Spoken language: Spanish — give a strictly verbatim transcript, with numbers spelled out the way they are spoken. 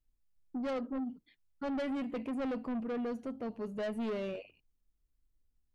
Yo con, con decirte que solo compro los totopos de así de,